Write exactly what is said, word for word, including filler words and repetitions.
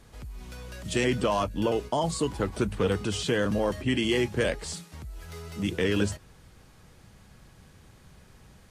J Lo also took to Twitter to share more P D A pics. The A-list